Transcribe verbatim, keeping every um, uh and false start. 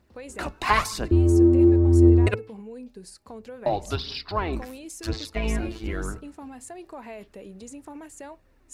Pois é, capacity. Por isso o termo é considerado por muitos controverso. Com isso, os conceitos informação incorreta e desinformação